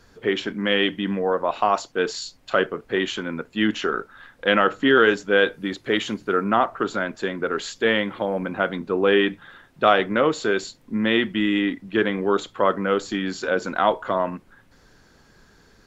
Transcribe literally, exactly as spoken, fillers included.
The patient may be more of a hospice type of patient in the future. And our fear is that these patients that are not presenting, that are staying home and having delayed diagnosis, may be getting worse prognoses as an outcome.